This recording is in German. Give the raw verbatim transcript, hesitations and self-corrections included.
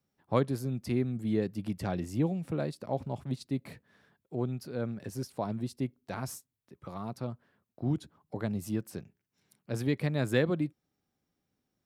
Heute sind Themen wie Digitalisierung vielleicht auch noch wichtig und ähm, es ist vor allem wichtig, dass die Berater gut organisiert sind. Also wir kennen ja selber die